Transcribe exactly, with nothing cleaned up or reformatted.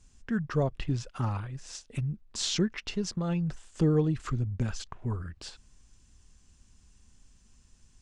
Peter dropped his eyes and searched his mind thoroughly for the best words.